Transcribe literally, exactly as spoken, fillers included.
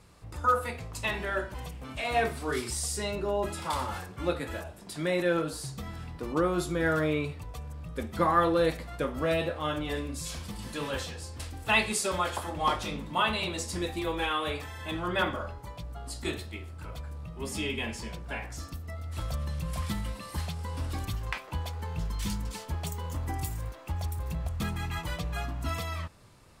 Perfect tender every single time. Look at that. The tomatoes, the rosemary, the garlic, the red onions. Delicious. Thank you so much for watching. My name is Timothy O'Malley, and remember, it's good to be the cook. We'll see you again soon. Thanks.